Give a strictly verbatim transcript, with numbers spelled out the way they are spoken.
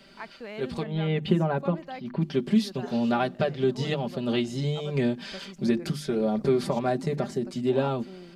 Le premier pied dans la porte qui coûte le plus, donc on n'arrête pas de le dire en fundraising. Vous êtes tous un peu formatés par cette idée-là.